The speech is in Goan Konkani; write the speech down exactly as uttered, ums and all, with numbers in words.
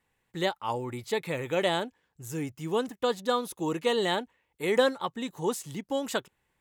आपल्या आवडीच्या खेळगड्यान जैतिवंत टचडाउन स्कोर केल्ल्यान एडन आपली खोस लिपोवंक शकना.